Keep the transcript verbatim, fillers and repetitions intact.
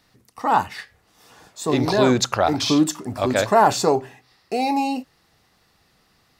crash. So includes now, crash. Includes, includes okay. crash. So any